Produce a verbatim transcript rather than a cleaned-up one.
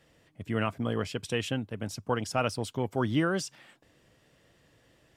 If you are not familiar with ShipStation, they've been supporting Side Hustle School for years.